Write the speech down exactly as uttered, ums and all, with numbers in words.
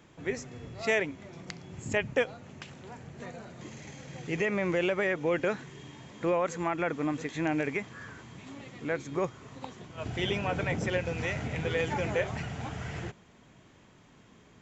With sharing set. ఇదే మేము వెళ్ళబోయే బోటు. టూ అవర్స్ మాట్లాడుకున్నాం సిక్స్టీన్ హండ్రెడ్కి. Let's go. ఫీలింగ్ మాత్రం ఎక్సలెంట్ ఉంది ఇందులో వెళ్తుంటే.